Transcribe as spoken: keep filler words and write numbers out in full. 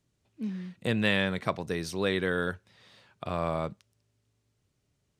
Mm-hmm. And then a couple days later, uh,